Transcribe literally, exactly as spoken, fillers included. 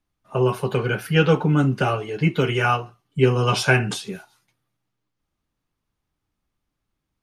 a la fotografia documental i editorial i a la docència.